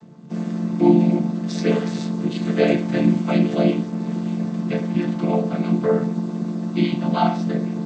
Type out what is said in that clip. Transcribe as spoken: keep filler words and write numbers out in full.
Rule six, which today can finally, if you've got a number eight elastic,